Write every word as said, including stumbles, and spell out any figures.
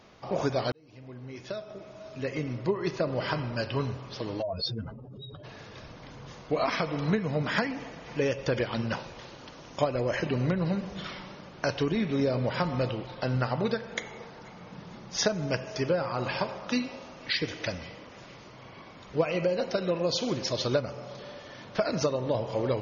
أخذ عليهم الميثاق لئن بعث محمد صلى الله عليه وسلم وأحد منهم حي ليتبعنه. قال واحد منهم أتريد يا محمد أن نعبدك؟ سمى اتباع الحق شركا وعبادة للرسول صلى الله عليه وسلم. فأنزل الله قوله